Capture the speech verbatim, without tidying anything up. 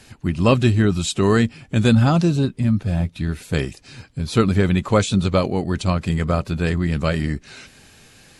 We'd love to hear the story, and then how does it impact your faith? And certainly if you have any questions about what we're talking about today, we invite you